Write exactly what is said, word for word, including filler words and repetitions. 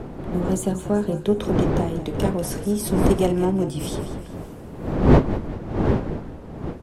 Le réservoir et d'autres détails de carrosserie sont également modifiés.